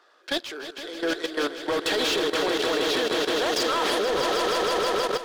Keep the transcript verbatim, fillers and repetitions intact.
pitcher in your, in your rotation in twenty twenty-two. That's not horrible.